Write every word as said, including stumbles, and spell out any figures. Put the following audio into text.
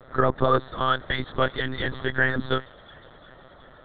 girl posts on Facebook and Instagram, so